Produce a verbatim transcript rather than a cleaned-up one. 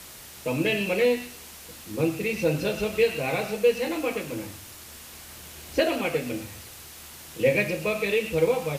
તમને મને મંત્રી, સંસદ સભ્ય, ધારાસભ્ય શેના માટે બનાવે? શેના માટે બનાવે? લેખા જબ્બા પહેરીને ફરવા